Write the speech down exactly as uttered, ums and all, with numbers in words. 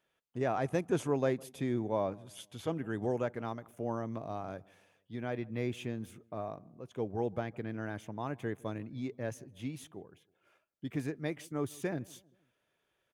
Yeah, I think this relates to uh, s- to some degree World Economic Forum, uh, United Nations, uh, let's go World Bank and International Monetary Fund, and E S G scores, because it makes no sense